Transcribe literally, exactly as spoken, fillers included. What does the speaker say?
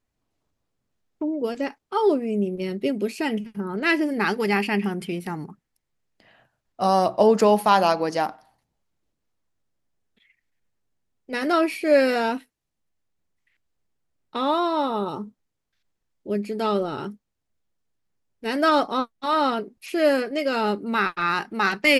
中国在奥运里面并不擅长，那是哪个国家擅长的体育项目？呃，欧洲发达国家。难道是？哦，我知道了。难道哦哦是那个马马背